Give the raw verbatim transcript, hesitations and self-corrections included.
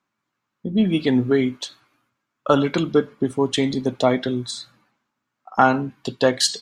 Maybe we can wait a little bit before changing the titles and the text.